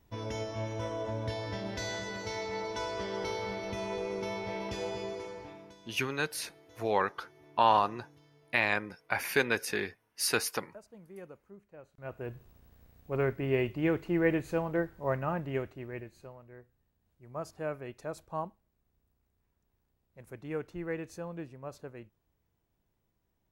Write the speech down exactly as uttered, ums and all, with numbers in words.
Units work on an affinity system. Testing via the proof test method, whether it be a D O T rated cylinder or a non-D O T rated cylinder, you must have a test pump. And for D O T rated cylinders, you must have a